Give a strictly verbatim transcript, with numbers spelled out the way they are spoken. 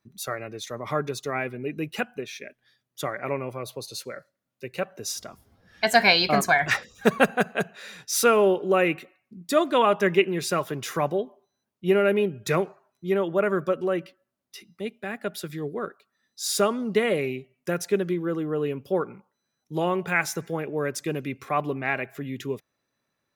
sorry, not disk drive, a hard disk drive. And they, they kept this shit. Sorry, I don't know if I was supposed to swear. They kept this stuff. It's okay. You can um, swear. So like, don't go out there getting yourself in trouble. You know what I mean? Don't, you know, whatever, but like t- make backups of your work. Someday that's going to be really, really important. Long past the point where it's going to be problematic for you to have